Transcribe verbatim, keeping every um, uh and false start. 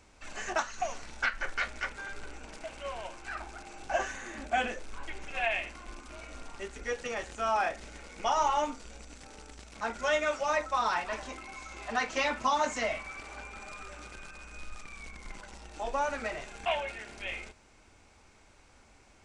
And it, it's a good thing I saw it. Mom! I'm playing on Wi-Fi and I can't and I can't pause it. Hold on a minute. Oh, in your face.